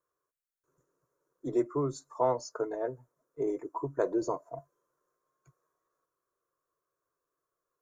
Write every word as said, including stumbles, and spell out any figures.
Il épouse France Connell et le couple a deux enfants.